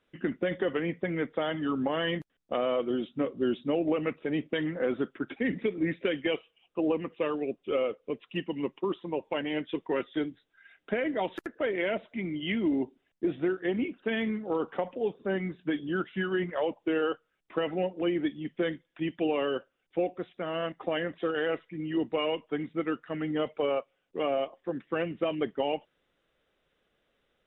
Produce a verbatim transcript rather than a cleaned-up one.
You can think of anything that's on your mind. Uh, there's no there's no limits, anything as it pertains. At least I guess the limits are, we'll, uh, let's keep them to personal financial questions. Peg, I'll start by asking you, is there anything or a couple of things that you're hearing out there prevalently that you think people are focused on, clients are asking you about, things that are coming up uh, uh, from friends on the golf?